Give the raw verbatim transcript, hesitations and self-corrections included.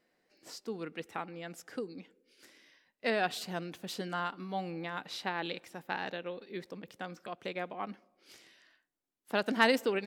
Storbritanniens kung. Ökänd för sina många kärleksaffärer och utomäktenskapliga barn. För att den här historien